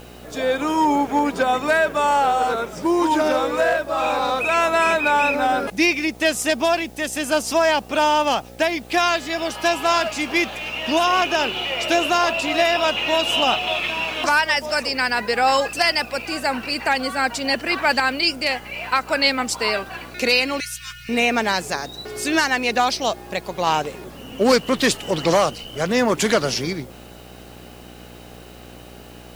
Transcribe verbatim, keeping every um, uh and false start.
Cerul buchan lebac, buchan lebac, na na na na. Dignite se, borite se za svoja prava, da im kažemo šta znači biti gladan, šta znači nemat posla. dvanaest godina na birou, sve nepotizam u pitanje, znači ne pripadam nigdje ako nemam štelu. Krenuli smo, nema nazad. Svima nam je došlo preko glave. Ovo je protest od gladi, ja nemam od čega da živim.